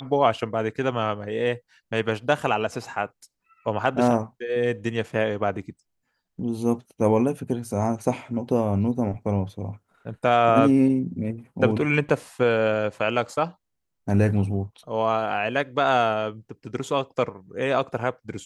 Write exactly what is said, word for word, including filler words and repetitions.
حبه عشان بعد كده ما ما ايه ما يبقاش دخل على اساس حد، ومحدش عارف اه ايه الدنيا فيها ايه بعد كده. بالظبط. طب والله فكرة صح، صح، نقطة نقطة محترمة بصراحة. انت يعني ماشي انت بتقول قول. ان انت في في علاج صح؟ علاج مظبوط. هو علاج بقى انت بتدرسه اكتر ايه؟ اكتر حاجه بتدرسه؟